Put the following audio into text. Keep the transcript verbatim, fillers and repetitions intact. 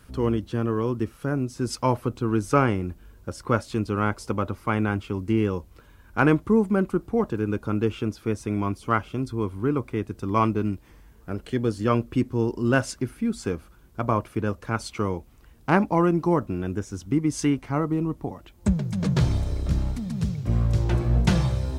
Attorney General defense is offered to resign as questions are asked about a financial deal. An improvement reported in the conditions facing Montserratians who have relocated to London, and Cuba's young people less effusive about Fidel Castro. I'm Oren Gordon, and this is B B C Caribbean Report.